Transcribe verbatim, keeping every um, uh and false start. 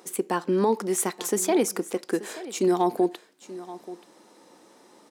C'est par manque de cercle social? Est-ce que peut-être que tu ne rencontres